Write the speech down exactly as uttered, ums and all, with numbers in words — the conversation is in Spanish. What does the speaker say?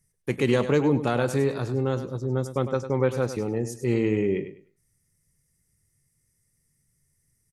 Te quería preguntar hace, hace unas, hace unas cuantas conversaciones, eh,